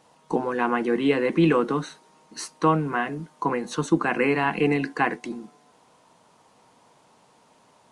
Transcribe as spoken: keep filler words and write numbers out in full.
Como la mayoría de pilotos, Stoneman comenzó su carrera en el karting.